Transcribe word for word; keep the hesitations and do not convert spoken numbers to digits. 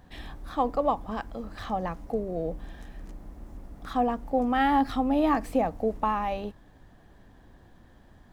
เขาก็บอกว่าเออเขารักกูเขารักกูมากเขาไม่อยากเสียกูไป